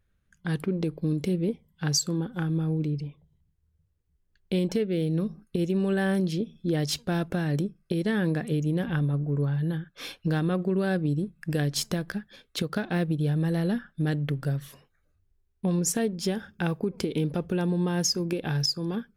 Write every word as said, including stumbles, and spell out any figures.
atudde ku ntebe asoma amawulire. Entebe eno eri mu langi ya kipaapaali era nga erina amagulu ana, ng'amagulu abiri ga kitaka kyokka abiri amalala maddugavu. Omusajja akutte empapula mu maaso ge asoma